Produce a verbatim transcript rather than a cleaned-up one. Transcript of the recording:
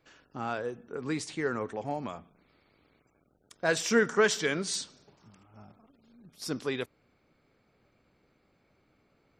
uh, at least here in Oklahoma. As true Christians, uh, simply to